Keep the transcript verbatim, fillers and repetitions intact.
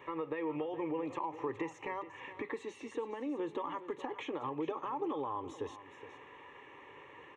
and that they were more than willing to offer a discount, because you see, so many of us don't have protection at home. We don't have an alarm system.